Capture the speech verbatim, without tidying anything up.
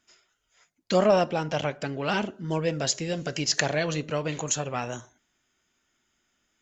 Torre de planta rectangular, molt ben bastida amb petits carreus i prou ben conservada.